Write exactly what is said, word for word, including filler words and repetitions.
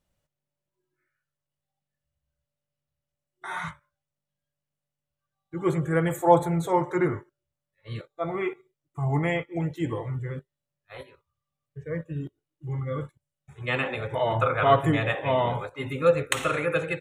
Ah, iku sing diarani frozen shoulder lho. Iya. Kan kuwi baune ngunci to, mungkin. Ayo. Biasanya di bun karo. Tinggal nek ning puter kan, tinggal nek. Pasti tiga diputer iki terus